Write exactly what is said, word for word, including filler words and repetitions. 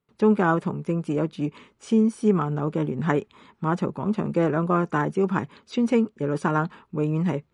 宗教同政治有住千絲萬縷嘅聯繫。馬槽廣場嘅兩個大招牌宣稱耶路撒冷永遠係